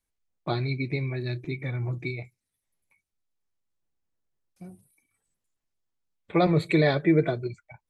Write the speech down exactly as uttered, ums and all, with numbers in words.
पानी पीते ही मर जाती है, गर्म होती है। थोड़ा मुश्किल है, आप ही बता दो इसका।